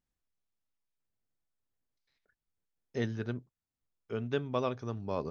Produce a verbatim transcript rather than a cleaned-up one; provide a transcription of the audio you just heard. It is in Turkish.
Ellerim önde mi bağlı arkadan mı bağlı?